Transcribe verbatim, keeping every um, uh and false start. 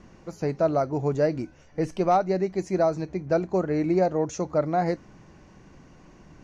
संहिता लागू हो जाएगी। इसके बाद यदि किसी राजनीतिक दल को रैली या रोड शो करना है